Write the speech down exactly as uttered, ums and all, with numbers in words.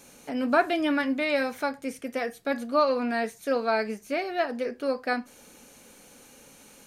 Nu, babiņa man bija faktiski tāds pats galvenais cilvēks dzīvē, to, ka